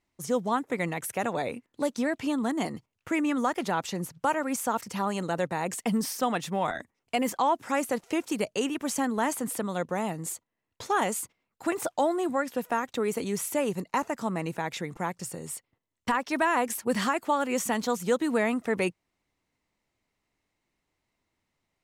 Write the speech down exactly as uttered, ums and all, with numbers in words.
you'll want for your next getaway, like European linen, premium luggage options, buttery soft Italian leather bags, and so much more. And is all priced at fifty to eighty percent less than similar brands. Plus, Quince only works with factories that use safe and ethical manufacturing practices. Pack your bags with high-quality essentials you'll be wearing for vacation.